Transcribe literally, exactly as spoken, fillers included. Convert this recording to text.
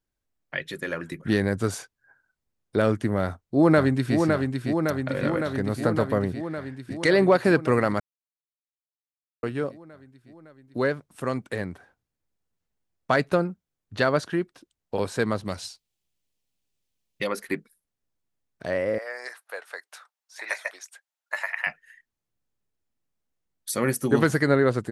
Ahí chute la última. Bien, entonces, la última. Una bien difícil. Una bien difícil. Una bien difícil. Una bien difícil. Que no es tanto para mí. ¿Qué lenguaje de programación web front-end? ¿Python, JavaScript o C más más? JavaScript. Eh, perfecto. Sí lo supiste. Sobre estuvo. Yo pensé que no lo ibas a tirar.